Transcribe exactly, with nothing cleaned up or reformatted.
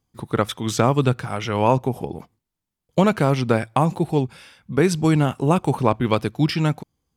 Hrvatskog zavoda kaže o alkoholu. Ona kaže da je alkohol bezbojna, lako hlapiva tekućina